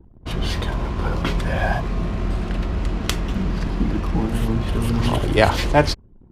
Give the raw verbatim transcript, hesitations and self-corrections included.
Just kind of put it like that. The corner, yeah, that's